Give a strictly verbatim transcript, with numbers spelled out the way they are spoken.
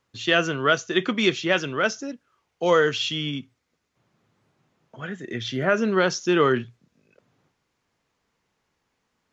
she hasn't rested. It could be if she hasn't rested or if she, what is it? If she hasn't rested or